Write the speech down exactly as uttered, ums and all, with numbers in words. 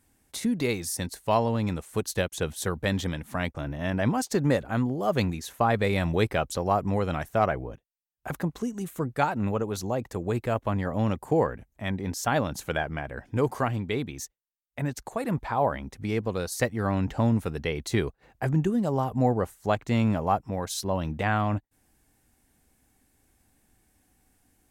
Two days since following in the footsteps of Sir Benjamin Franklin, and I must admit I'm loving these five a.m. wake-ups a lot more than I thought I would. I've completely forgotten what it was like to wake up on your own accord, and in silence for that matter, no crying babies. And it's quite empowering to be able to set your own tone for the day too. I've been doing a lot more reflecting, a lot more slowing down.